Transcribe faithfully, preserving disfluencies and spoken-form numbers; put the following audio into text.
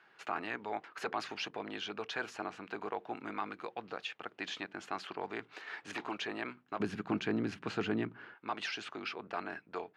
stanie, bo chcę Państwu przypomnieć, że do czerwca następnego roku my mamy go oddać praktycznie, ten stan surowy z wykończeniem, nawet z wykończeniem, z wyposażeniem, ma być wszystko już oddane do